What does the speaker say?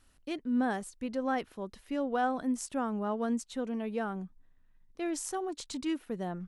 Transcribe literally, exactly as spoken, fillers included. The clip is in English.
It must be delightful to feel well and strong while one's children are young. There is so much to do for them.